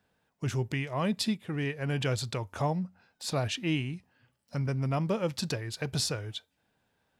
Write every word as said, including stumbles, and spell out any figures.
which will be itcareerenergizer.com slash e and then the number of today's episode.